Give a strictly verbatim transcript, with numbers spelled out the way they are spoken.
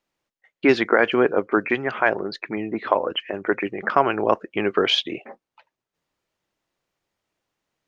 He is a graduate of Virginia Highlands Community College and Virginia Commonwealth University.